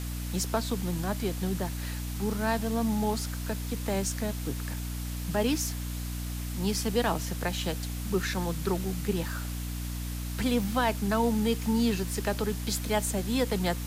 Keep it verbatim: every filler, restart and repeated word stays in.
неспособный на ответный удар, буравила мозг, как китайская пытка. Борис не собирался прощать бывшему другу грех. Плевать на умные книжицы, которые пестрят советами от